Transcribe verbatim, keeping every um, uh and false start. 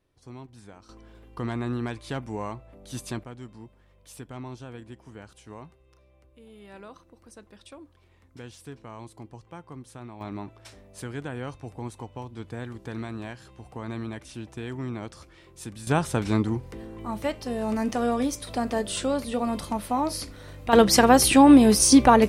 Comportement bizarre, comme un animal qui aboie, qui se tient pas debout, qui sait pas manger avec des couverts, tu vois. Et alors, pourquoi ça te perturbe ? Ben je sais pas, on se comporte pas comme ça normalement. C'est vrai d'ailleurs pourquoi on se comporte de telle ou telle manière, pourquoi on aime une activité ou une autre. C'est bizarre, ça vient d'où ? En fait, euh, on intériorise tout un tas de choses durant notre enfance, par l'observation mais aussi par l'expérience.